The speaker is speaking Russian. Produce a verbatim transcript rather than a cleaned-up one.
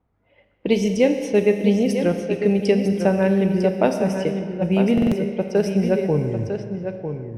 Президент, Совет Министров и Комитет национальной безопасности объявили этот процесс незаконным.